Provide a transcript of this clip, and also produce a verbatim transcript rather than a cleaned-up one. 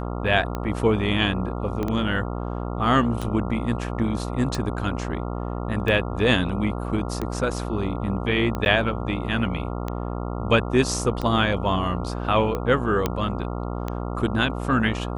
that before the end of the winter, arms would be introduced into the country, and that then we could successfully invade that of the enemy. But this supply of arms, however abundant, could not furnish